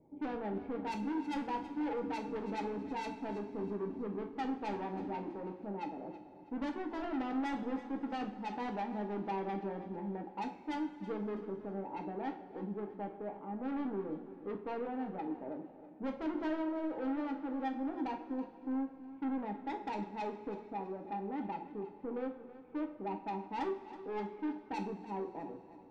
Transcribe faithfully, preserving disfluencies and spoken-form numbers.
Chairman Sheikh Abdul খাই বাচ্চু ও তার পরিবারের চার সদস্যের বিরুদ্ধে গ্রেফতারি পরোয়ানা জারি করেছেন আদালত। দুদকের করা মামলায় বৃহস্পতিবার ঢাকা মহানগর দায়রা জজ মোহাম্মদ আশরাফ জহুর হোসেনের আদালত অভিযোগপত্র আমলে নিয়ে এই পরোয়ানা জারি করেন। গ্রেফতারি পরোয়ানার অন্য আসামিরা হলেন বাচ্চুর স্ত্রী শিরিন আক্তার, তার ভাই শেখ সারিয়া পান্না, বাচ্চুর ছেলে শেখ রাফা ভাই ও শেখ সাবির ভাই অনেক।